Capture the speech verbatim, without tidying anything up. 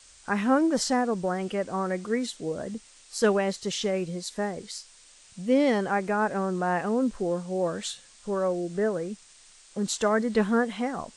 I hung the saddle blanket on a greasewood so as to shade his face. Then I got on my own poor horse, poor old Billy, and started to hunt help.